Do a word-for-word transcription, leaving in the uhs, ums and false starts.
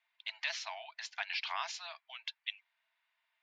In Dessau ist eine Straße und in